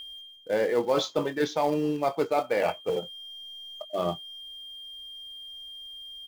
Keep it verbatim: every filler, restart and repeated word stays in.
É, eu gosto também de deixar uma coisa aberta. Ah.